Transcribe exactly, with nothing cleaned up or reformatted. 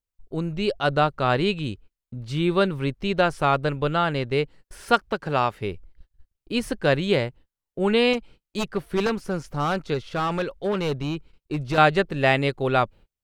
उं'दी अदाकारी गी जीवन वृत्ति दा साधन बनाने दे सख्त खलाफ हे, इस करियै उ'नें इक फिल्म संस्थान च शामल होने दी इजाज़त लैने कोला